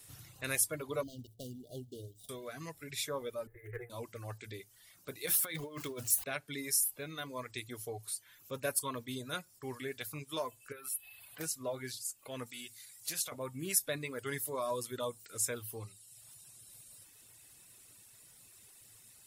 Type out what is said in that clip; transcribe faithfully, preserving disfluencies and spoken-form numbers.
and I spent a good amount of time outdoors. So I'm not pretty sure whether I'll be heading out or not today. But if I go towards that place, then I'm going to take you folks. But that's going to be in a totally different vlog, because this vlog is just going to be just about me spending my twenty-four hours without a cell phone.